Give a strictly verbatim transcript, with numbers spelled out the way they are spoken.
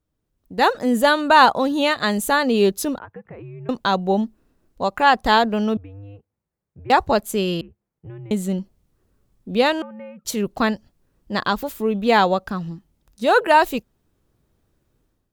Dɛm ndzɛmba a ohia ansaana yetum akeka eyinom abom wɔ krataa do no bi nye dua pɔtee no ne dzin, dua no n'ekyir kwan, na afoforo bi a wɔka ho. Geography